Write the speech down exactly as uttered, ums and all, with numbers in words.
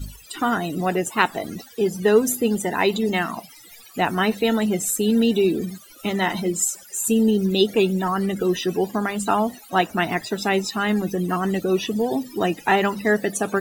time, what has happened is those things that I do now, that my family has seen me do, and that has seen me make a non-negotiable for myself, like my exercise time was a non-negotiable. Like, I don't care if it's upper